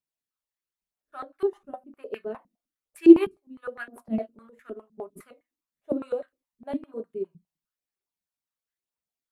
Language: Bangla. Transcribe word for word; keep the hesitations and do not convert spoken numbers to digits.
সন্তোষ ট্রফিতে এবার সিরিজ মূল্যবান স্টাইল অনুসরণ করছেন সৈয়দ নাঈমুদ্দিন।